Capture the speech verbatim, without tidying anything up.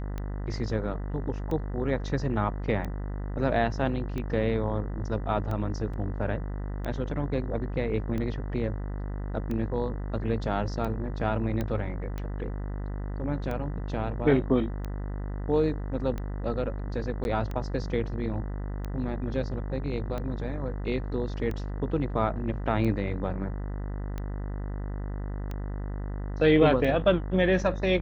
किसी जगह, तो उसको पूरे अच्छे से नाप के आएँ। मतलब ऐसा नहीं कि गए और मतलब आधा मन से घूम कर आए। मैं सोच रहा हूँ कि अभी क्या है, एक महीने की छुट्टी है, अपने को अगले चार साल में चार महीने तो रहेंगे छुट्टी। तो मैं चाह रहा हूँ कि चार बार बिल्कुल। कोई मतलब अगर जैसे कोई आसपास के स्टेट्स भी हों, तो मैं मुझे ऐसा लगता है कि एक बार में जाएँ और एक दो स्टेट्स को तो निपा निपटा ही दें एक बार में। सही तो बात है बता। यार, पर मेरे हिसाब से एक